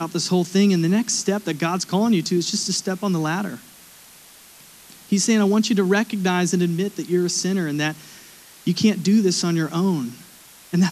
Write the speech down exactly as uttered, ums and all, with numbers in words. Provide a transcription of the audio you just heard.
about this whole thing. And the next step that God's calling you to is just to step on the ladder. He's saying, I want you to recognize and admit that you're a sinner and that you can't do this on your own. And